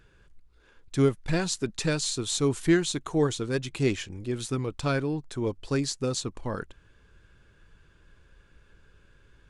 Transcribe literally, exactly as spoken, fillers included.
To have passed the tests of so fierce a course of education gives them a title to a place thus apart.